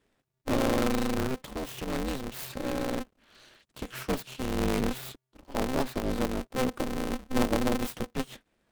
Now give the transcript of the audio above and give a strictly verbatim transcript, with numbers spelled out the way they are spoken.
Euh, le transhumanisme, c'est quelque chose qui, en moi, ça résonne un peu comme un roman dystopique.